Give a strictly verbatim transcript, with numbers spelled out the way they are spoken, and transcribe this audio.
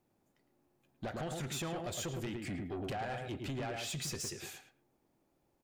La construction a survécu aux guerres et pillages successifs.